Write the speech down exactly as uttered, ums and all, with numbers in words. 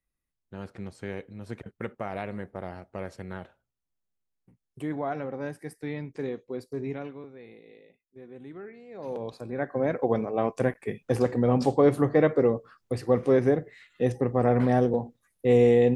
Nada más que no sé, no sé qué prepararme para, para cenar. Yo igual, la verdad es que estoy entre pues pedir algo de, de delivery o salir a comer, o bueno, la otra que es la que me da un poco de flojera, pero pues igual puede ser, es prepararme algo. Eh,